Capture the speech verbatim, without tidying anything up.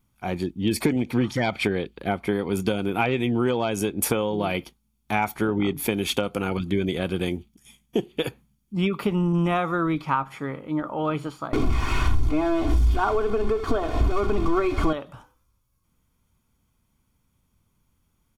I just you just couldn't recapture it after it was done, and I didn't even realize it until like after we had finished up and I was doing the editing. You can never recapture it, and you're always just like, damn it, that would have been a good clip. That would have been a great clip.